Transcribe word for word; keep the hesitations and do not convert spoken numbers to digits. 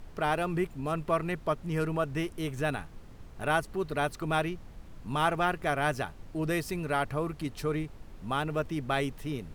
प्रारम्भिक मनपर्ने पत्नीहरूमध्ये एकजना, राजपूत राजकुमारी, मारवारका राजा उदय सिंह राठौरकी छोरी मानवती बाई थिइन्।